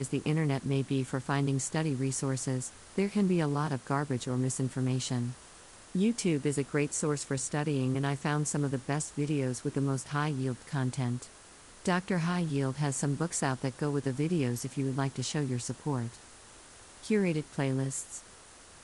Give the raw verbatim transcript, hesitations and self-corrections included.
as the internet may be for finding study resources, there can be a lot of garbage or misinformation. YouTube is a great source for studying, and I found some of the best videos with the most high-yield content. Doctor High Yield has some books out that go with the videos if you would like to show your support. Curated playlists.